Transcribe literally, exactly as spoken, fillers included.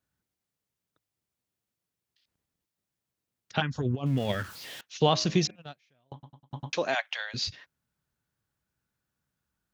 Time for one more. Philosophies in a nutshell. Actors